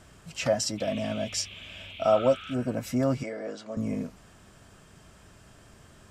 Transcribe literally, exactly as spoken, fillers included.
chassis dynamics. Uh, what you're going to feel here is when you